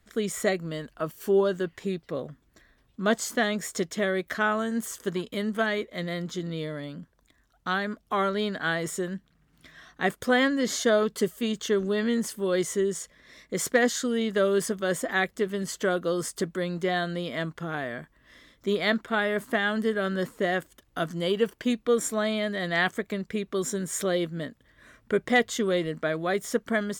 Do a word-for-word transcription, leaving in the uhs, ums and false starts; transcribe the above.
segment of For the People. Much thanks to Terry Collins for the invite and engineering. I'm Arlene Eisen. I've planned this show to feature women's voices, especially those of us active in struggles to bring down the empire. The empire founded on the theft of Native people's land and African people's enslavement, perpetuated by white supremacist